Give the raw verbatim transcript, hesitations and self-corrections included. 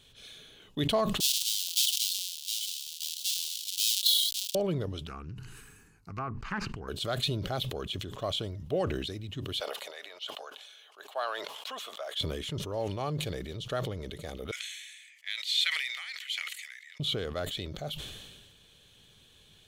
We talked... polling that was done about passports, vaccine passports, if you're crossing borders. eighty-two percent of Canadians support requiring proof of vaccination for all non-Canadians traveling into Canada, and seventy-nine percent of Canadians say a vaccine passport.